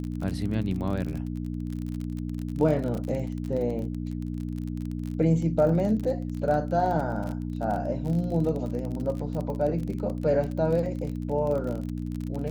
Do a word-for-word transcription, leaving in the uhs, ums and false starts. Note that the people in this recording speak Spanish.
A ver si me animo a verla. Bueno, este, principalmente trata, o sea, es un mundo, como te dije, un mundo post-apocalíptico, pero esta vez es por un